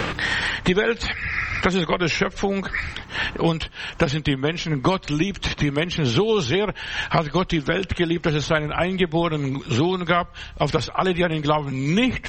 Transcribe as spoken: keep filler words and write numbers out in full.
Die Welt, das ist Gottes Schöpfung und das sind die Menschen. Gott liebt die Menschen so sehr, hat Gott die Welt geliebt, dass es seinen eingeborenen Sohn gab, auf das alle, die an ihn glauben, nicht